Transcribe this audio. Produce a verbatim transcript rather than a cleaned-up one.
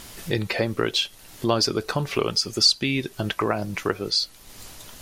in Cambridge, lies at the confluence of the Speed and Grand rivers.